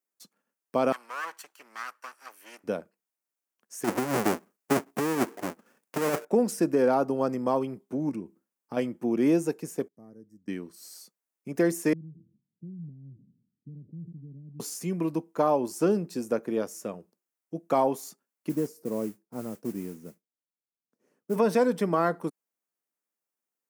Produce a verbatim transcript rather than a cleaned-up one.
para a morte que mata a vida. Segundo, o porco, que era considerado um animal impuro, a impureza que separa de Deus. Em terceiro, o símbolo do caos antes da criação, o caos que destrói a natureza. No Evangelho de Marcos,